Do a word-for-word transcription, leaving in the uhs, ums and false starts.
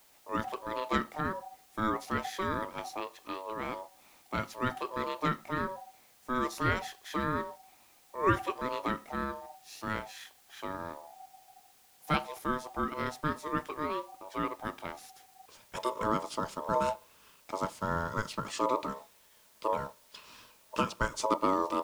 rocket money dot com forward slash Sean, S H A U N. That's rocket money dot com forward slash Sean. rocket money dot com slash Sean. Thank you for supporting our sponsor, Rocket Money. Enjoy the podcast. I didn't know where to try for money, because I thought that's what I should have done. You know, gets back to the building.